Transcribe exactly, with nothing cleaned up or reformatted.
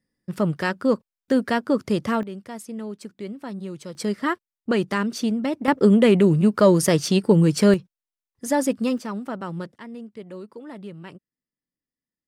sản phẩm cá cược, từ cá cược thể thao đến casino trực tuyến và nhiều trò chơi khác, bảy tám chín bet đáp ứng đầy đủ nhu cầu giải trí của người chơi. Giao dịch nhanh chóng và bảo mật an ninh tuyệt đối cũng là điểm mạnh.